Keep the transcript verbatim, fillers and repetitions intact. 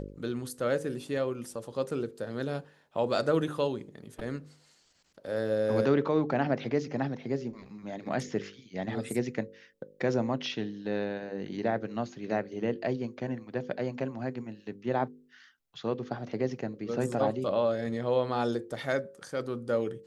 بالمستويات اللي فيها والصفقات اللي بتعملها، هو بقى دوري قوي يعني، فاهم؟ هو آه. دوري قوي، وكان احمد حجازي كان احمد حجازي م- يعني مؤثر فيه. يعني احمد بس حجازي كان كذا ماتش ال- يلعب النصر، يلعب الهلال، ايا كان المدافع، ايا كان المهاجم اللي بيلعب قصاده، فاحمد حجازي كان بيسيطر بالظبط عليه. اه، يعني هو مع الاتحاد خدوا الدوري،